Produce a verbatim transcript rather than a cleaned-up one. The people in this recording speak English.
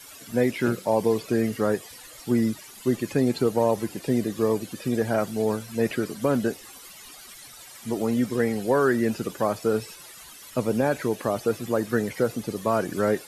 nature, all those things, right? We we continue to evolve, we continue to grow, we continue to have more. Nature is abundant. But when you bring worry into the process of a natural process, it's like bringing stress into the body, right?